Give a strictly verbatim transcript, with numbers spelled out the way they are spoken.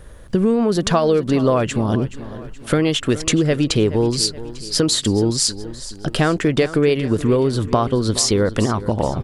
The room was a tolerably large one, furnished with two heavy tables, some stools, a counter decorated with rows of bottles of syrup and alcohol.